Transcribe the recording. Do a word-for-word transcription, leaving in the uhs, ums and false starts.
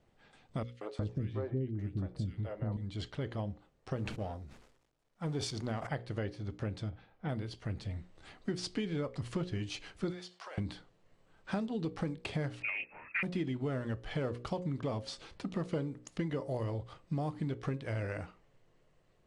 Now the printer's pretty now, now we can just click on print one. And this has now activated the printer and it's printing. We've speeded up the footage for this print. Handle the print carefully, ideally wearing a pair of cotton gloves to prevent finger oil marking the print area.